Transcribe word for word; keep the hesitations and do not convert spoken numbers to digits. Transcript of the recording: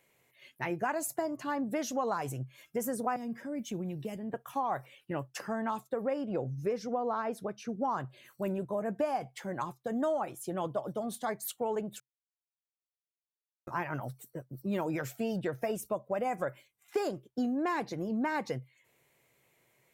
Now you got to spend time visualizing. This is why I encourage you when you get in the car, you know, turn off the radio, visualize what you want. When you go to bed, turn off the noise. You know, don't, don't start scrolling through, I don't know, you know, your feed, your Facebook, whatever. Think, imagine, imagine.